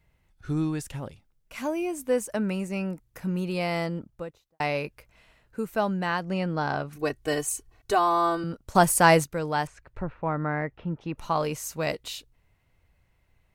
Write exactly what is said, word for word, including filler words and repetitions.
Who is Kelly? Kelly is this amazing comedian, butch dyke, who fell madly in love with this dom plus-size burlesque performer, Kinky Polly Switch.